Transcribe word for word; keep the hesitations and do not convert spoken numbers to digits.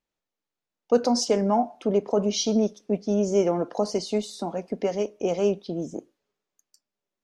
Potentiellement, tous les produits chimiques utilisés dans le processus sont récupérés et réutilisés.